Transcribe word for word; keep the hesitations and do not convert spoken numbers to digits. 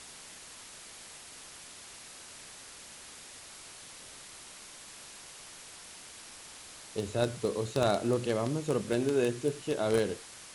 Exacto, o sea, lo que más me sorprende de esto es que, a ver,